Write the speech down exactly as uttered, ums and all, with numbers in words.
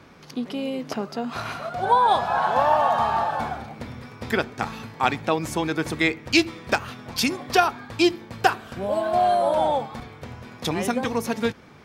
이게 저죠? 어머! 그렇다. 아리따운 소녀들 속에 있다. 진짜 있다. 오. 정상적으로 사진을